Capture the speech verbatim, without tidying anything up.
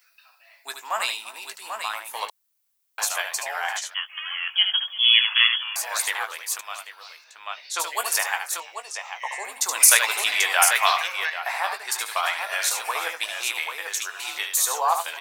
With money, you need to be mindful of aspects of your actions as they relate to money. So what is a habit? So what is a habit? According to encyclopedia dot com, a habit is defined as a way of behaving that is repeated so often